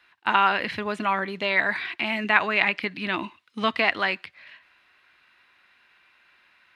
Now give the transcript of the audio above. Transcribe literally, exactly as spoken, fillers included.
uh, if it wasn't already there. And that way I could, you know, look at like